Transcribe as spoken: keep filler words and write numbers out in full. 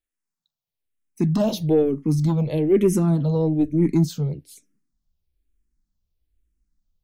The dashboard was given a redesign along with new instruments.